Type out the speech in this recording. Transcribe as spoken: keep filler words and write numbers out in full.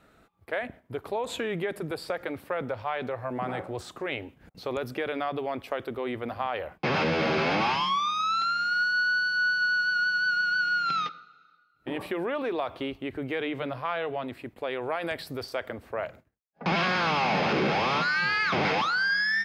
Okay? The closer you get to the second fret, the higher the harmonic will scream. So let's get another one, try to go even higher. And if you're really lucky, you could get an even higher one if you play right next to the second fret.